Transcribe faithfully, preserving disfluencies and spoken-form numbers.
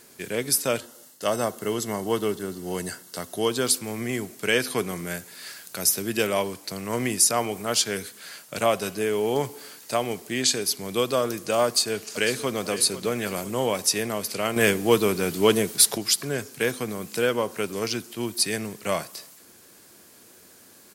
registar, tada preuzima vodovod i odvodnja. Također smo mi u prethodnome, kad ste vidjeli autonomiji samog našeg rada d o o, tamo piše, smo dodali da će prethodno, da bi se donijela nova cijena od strane vodovoda i odvodnje skupštine, prethodno treba predložiti tu cijenu rada.